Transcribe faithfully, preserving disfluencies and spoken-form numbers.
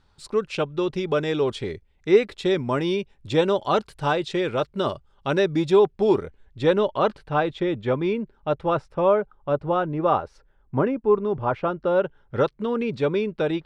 સંસ્કૃત શબ્દોથી બનેલો છે, એક છે મણિ જેનો અર્થ થાય છે રત્ન અને બીજો પુર જેનો અર્થ થાય છે જમીન અથવા સ્થળ અથવા નિવાસ, મણિપુરનું ભાષાંતર રત્નોની જમીન તરીકે